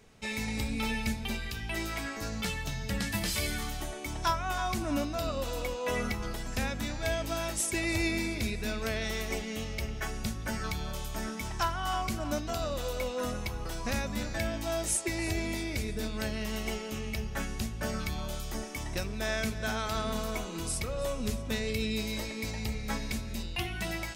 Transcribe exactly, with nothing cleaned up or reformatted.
Oh, no, no, no. Have you ever seen the rain? Oh, no, no, no. Have you ever seen the rain? Come down, slowly fade.